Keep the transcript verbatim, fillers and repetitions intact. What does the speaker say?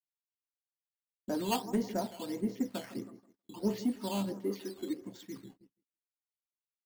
La Loire baissa pour les laisser passer, grossit pour arrêter ceux que les poursuivaient.